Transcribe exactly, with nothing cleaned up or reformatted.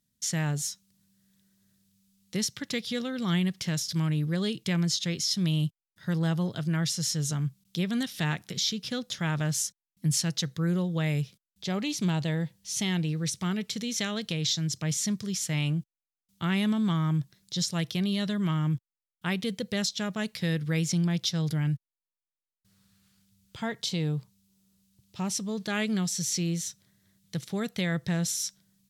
says, "This particular line of testimony really demonstrates to me her level of narcissism, given the fact that she killed Travis in such a brutal way." Jody's mother, Sandy, responded to these allegations by simply saying, "I am a mom, just like any other mom. I did the best job I could raising my children." Part two. Possible diagnoses, the four therapists,